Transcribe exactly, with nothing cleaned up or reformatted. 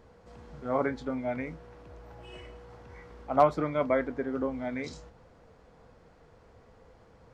వ్యవహరించడం కానీ, అనవసరంగా బయట తిరగడం కానీ,